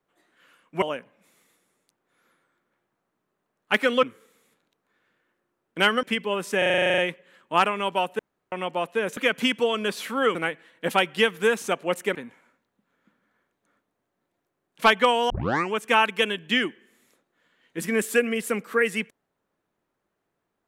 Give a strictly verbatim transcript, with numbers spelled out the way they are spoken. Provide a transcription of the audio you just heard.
well, I can look, and I remember people that say, well, I don't know about this, I don't know about this. Look at people in this room, and I, if I give this up, what's going to happen? If I go along, what's God going to do? Is he going to send me some crazy